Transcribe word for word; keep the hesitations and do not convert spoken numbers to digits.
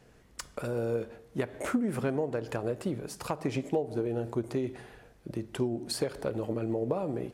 euh, il n'y a plus vraiment d'alternative. Stratégiquement, vous avez d'un côté des taux certes anormalement bas, mais